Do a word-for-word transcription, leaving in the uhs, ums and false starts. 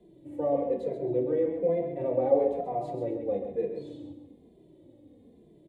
from its equilibrium point and allow it to oscillate like this.